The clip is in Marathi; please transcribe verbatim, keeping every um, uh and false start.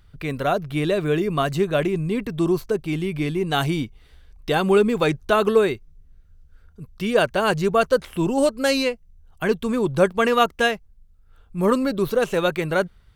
केंद्रात गेल्या वेळी माझी गाडी नीट दुरुस्त केली गेली नाही त्यामुळं मी वैतागलोय. ती आता अजिबातच सुरू होत नाहीये आणि तुम्ही उद्धटपणे वागताय, म्हणून मी दुसऱ्या सेवा केंद्रात